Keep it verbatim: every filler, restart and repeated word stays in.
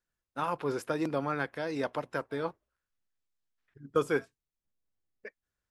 No, pues está yendo mal acá y aparte ateo. Entonces,